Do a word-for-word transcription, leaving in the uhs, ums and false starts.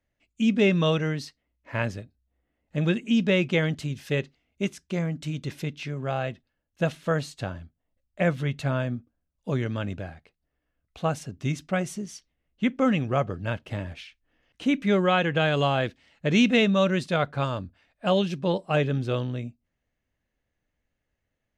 eBay Motors has it. And with eBay Guaranteed Fit, it's guaranteed to fit your ride the first time, every time, or your money back. Plus, at these prices, you're burning rubber, not cash. Keep your ride or die alive at ebay motors dot com. Eligible items only.